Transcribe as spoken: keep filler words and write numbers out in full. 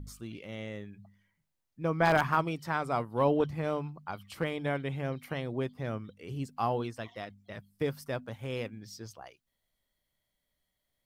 and no matter how many times I've rolled with him, I've trained under him, trained with him, he's always like that that fifth step ahead, and it's just like